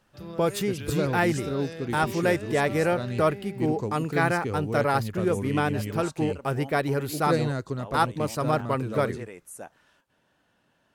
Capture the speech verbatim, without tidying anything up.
पछि जिआईले आफूलाई त्यागेर टर्कीको अन्कारा अन्तर्राष्ट्रिय विमानस्थलको अधिकारीहरूसामु आत्मसमर्पण गर्यो।